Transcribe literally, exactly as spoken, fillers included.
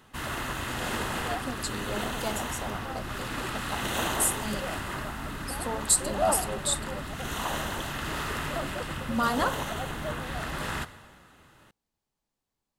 जीवन कैसा सवाल करते हैं पता नहीं, सोचती हूँ सोचती हूँ माना